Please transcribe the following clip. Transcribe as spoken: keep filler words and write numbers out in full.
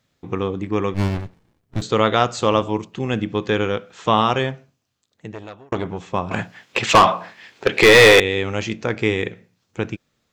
quello, di quello che questo ragazzo ha la fortuna di poter fare e del lavoro che può fare, che fa, perché è una città che praticamente